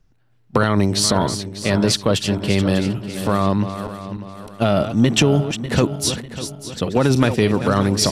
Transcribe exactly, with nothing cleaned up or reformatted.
Browning song. And this question came in from uh, Mitchell Coates. So what is my favorite Browning song?